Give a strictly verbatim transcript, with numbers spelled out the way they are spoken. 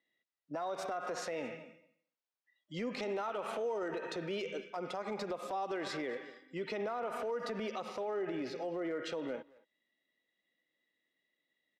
Now it's not the same. You cannot afford to be, I'm talking to the fathers here, you cannot afford to be authorities over your children.